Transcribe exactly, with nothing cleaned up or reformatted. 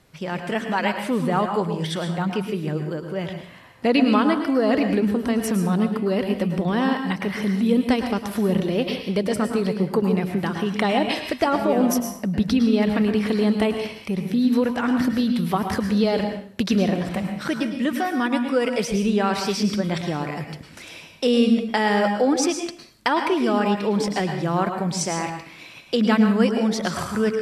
Ja, terug, maar ek voel welkom hier so en dankie vir jou ook, hoor. Nou die mannekoor, die Bloemfontein se mannekoor het 'n baie lekker geleentheid wat voorlê en dit is natuurlik hoekom jy nou vandag hier kuier. Vertel vir ons 'n bietjie meer van hierdie geleentheid. Deur wie word dit aangebied? Wat gebeur? Bietjie meer inligting. Goed, die Bloemfontein mannekoor is hierdie jaar sesentwintig jaar oud. En uh, ons het elke jaar het ons 'n jaarkonsert en dan nooi ons 'n groot